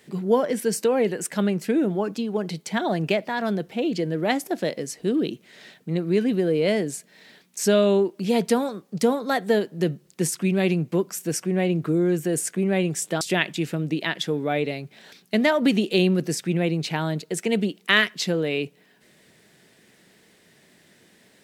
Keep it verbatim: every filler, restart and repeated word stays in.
What is the story that's coming through and what do you want to tell? And get that on the page. And the rest of it is hooey. I mean, it really, really is. So yeah, don't don't let the, the, the screenwriting books, the screenwriting gurus, the screenwriting stuff distract you from the actual writing. And that will be the aim with the screenwriting challenge. It's going to be actually